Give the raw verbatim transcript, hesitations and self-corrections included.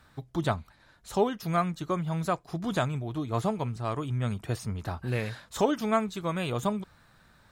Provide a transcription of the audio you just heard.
육 부장, 서울중앙지검 형사 구 부장이 모두 여성 검사로 임명이 됐습니다. 네. 서울중앙지검의 여성